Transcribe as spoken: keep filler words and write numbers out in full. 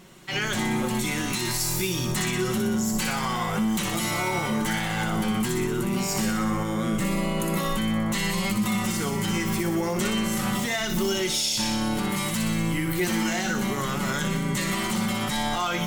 Until you see Builder's gone, all around till he's gone. So if your woman's devilish, you can let her run.